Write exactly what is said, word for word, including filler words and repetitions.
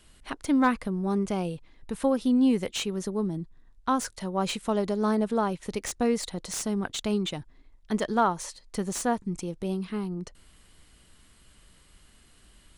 Captain Rackham one day, before he knew that she was a woman, asked her why she followed a line of life that exposed her to so much danger, and at last to the certainty of being hanged.